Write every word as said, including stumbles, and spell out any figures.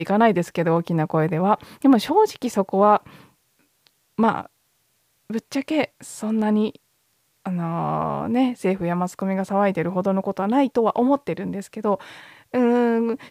いかないですけど、大きな声では。でも正直そこはまあぶっちゃけそんなにあのー、ね政府やマスコミが騒いでるほどのことはないとは思ってるんですけど、うーん